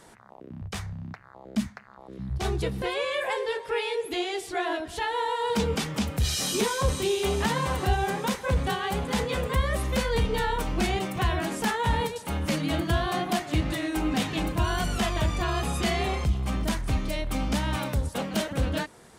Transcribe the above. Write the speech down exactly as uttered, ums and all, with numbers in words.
Don't you fear endocrine disruption? You'll be a hermaphrodite and your nest filling up with parasites. Till you love what you do, making puffs that are toxic. Intoxicate me now, stop the production.